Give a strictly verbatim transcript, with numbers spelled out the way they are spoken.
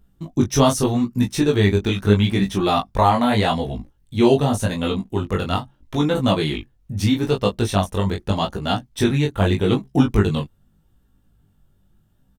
ഉച്ഛ്വാസവും നിശ്ചിത വേഗത്തിൽ ക്രമീകരിച്ചുള്ള പ്രാണായാമവും യോഗാസനങ്ങളും ഉൾപ്പെടുന്ന പുനർനവയിൽ ജീവിത തത്വശാസ്ത്രം വ്യക്തമാക്കുന്ന ചെറിയ കളികളും ഉൾപ്പെടുന്നു